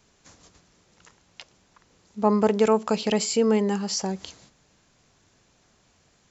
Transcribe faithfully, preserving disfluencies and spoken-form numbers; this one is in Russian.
бомбардировка хиросимы и нагасаки